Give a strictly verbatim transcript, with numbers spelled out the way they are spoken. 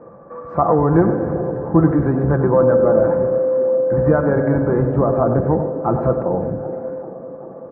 ሳኦልም ሁሉ ጊዜ ይፈልገው ነበር እግዚአብሔር ግን በእጁ አሳልፎ አልሰጠውም